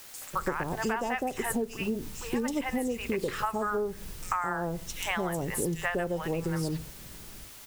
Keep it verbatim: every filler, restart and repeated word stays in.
forgotten about that because like we, we, we have a tendency to cover our talents instead of letting them